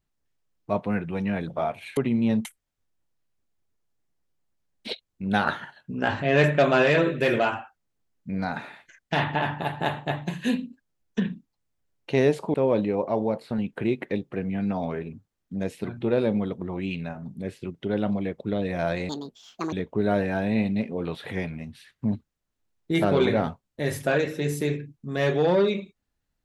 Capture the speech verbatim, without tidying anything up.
Voy a poner dueño del bar. Descubrimiento. Nah. Nah, era el camarero del bar. Nah. ¿Qué descubrimiento valió a Watson y Crick el premio Nobel? La estructura de la hemoglobina, la estructura de la molécula de A D N, la molécula de A D N o los genes. Híjole, está difícil. Me voy